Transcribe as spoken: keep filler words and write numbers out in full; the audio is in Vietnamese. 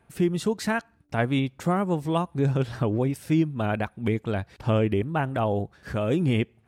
phim xuất sắc. Tại vì travel vlogger là quay phim mà đặc biệt là thời điểm ban đầu khởi nghiệp